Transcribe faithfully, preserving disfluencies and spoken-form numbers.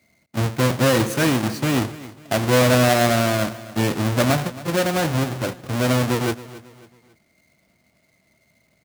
Então, é isso aí, isso aí. Agora, é, ainda mais quando era mais novo, cara. Quando era um adolescente.